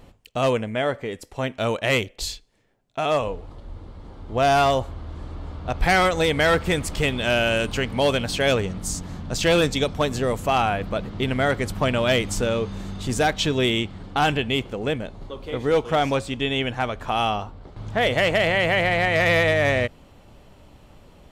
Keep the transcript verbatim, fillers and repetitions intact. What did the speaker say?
Oh, in America it's zero point zero eight. Oh. Well, apparently Americans can uh, drink more than Australians. Australians, you got zero point zero five, but in America it's zero point zero eight, so she's actually underneath the limit. Location, the real please. Crime was you didn't even have a car. Hey, hey, hey, hey, hey, hey, hey, hey, hey, hey.